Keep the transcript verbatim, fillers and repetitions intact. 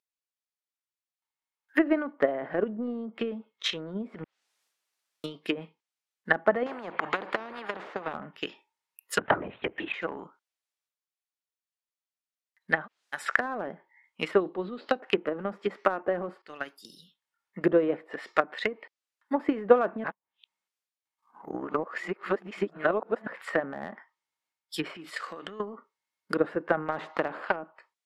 Vyvinuté hrudníky činí změníky. Napadají mě pubertální versovánky. Co tam ještě píšou? Nahoře na skále jsou pozůstatky pevnosti z pátého století. Kdo je chce spatřit, musí zdolat něco. Hůroch si kvůli si chceme. Tisíc schodů. Kdo se tam má štrachat?